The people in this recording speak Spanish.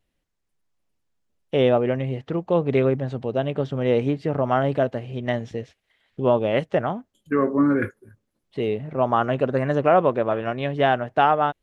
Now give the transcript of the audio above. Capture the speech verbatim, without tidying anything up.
Eh, babilonios y estrucos, griegos y mesopotámicos, sumerios y egipcios, romanos y cartaginenses. Supongo que este, ¿no? Yo voy a poner este. Sí, romanos y cartagineses, claro, porque babilonios ya no estaban.